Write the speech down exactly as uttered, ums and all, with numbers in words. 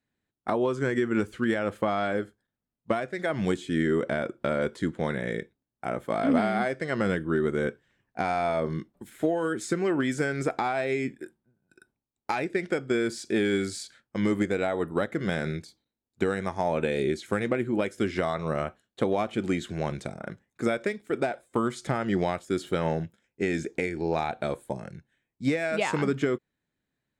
I was going to give it a three out of five, but I think I'm with you at a two point eight out of five. Mm-hmm. I, I think I'm going to agree with it. Um, for similar reasons, I I think that this is a movie that I would recommend during the holidays for anybody who likes the genre to watch at least one time. Because I think for that first time you watch this film is a lot of fun. Yeah, yeah. Some of the jokes